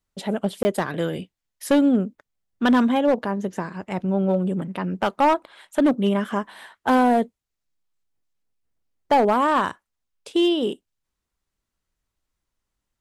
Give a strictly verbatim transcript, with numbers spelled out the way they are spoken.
ใช้แบบออสเตรียจ๋าเลย ซึ่งมันทำให้ระบบการศึกษาแอบงงๆอยู่เหมือนกัน แต่ก็สนุกดีนะคะ เอ่อ แต่ว่าที่